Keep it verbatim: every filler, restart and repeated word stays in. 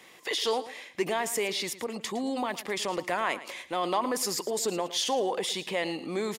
official, the guy says she's putting too much pressure on the guy. Now, Anonymous is also not sure if she can move